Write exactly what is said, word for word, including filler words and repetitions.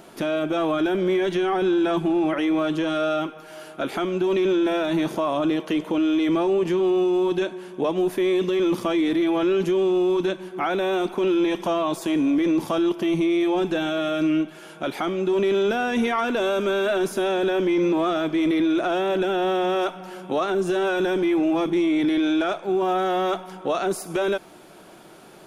تاب ولم يجعل له عوجا. الحمد لله خالق كل موجود ومفيض الخير والجود على كل قاص من خلقه ودان. الحمد لله على ما أسال من وابل الآلاء وأزال من وبيل اللأواء وأسبل